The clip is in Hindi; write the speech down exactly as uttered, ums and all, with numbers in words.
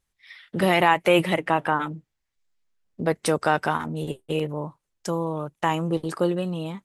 घर आते ही घर का काम, बच्चों का काम, ये ये वो, तो टाइम बिल्कुल भी नहीं है।